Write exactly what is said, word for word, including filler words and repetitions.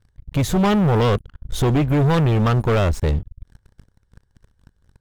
কিছুমান মলত ছবিগৃহ নিৰ্মাণ কৰা আছে।